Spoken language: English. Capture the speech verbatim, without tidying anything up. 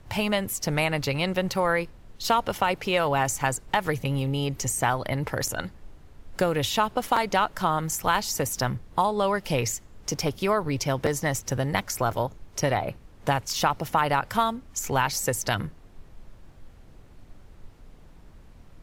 payments to managing inventory, Shopify P O S has everything you need to sell in person. Go to shopify.com slash system, all lowercase, to take your retail business to the next level today. That's shopify.com slash system.